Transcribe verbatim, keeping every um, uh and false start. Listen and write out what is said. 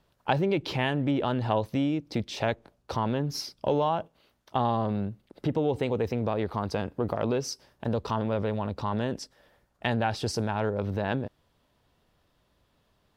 I think it can be unhealthy to check comments a lot. Um, people will think what they think about your content regardless, and they'll comment whatever they want to comment. And that's just a matter of them.